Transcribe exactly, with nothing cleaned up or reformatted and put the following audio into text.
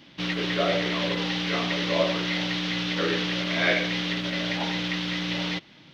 Good guy, you know, John McGoffrey. Everything you can imagine.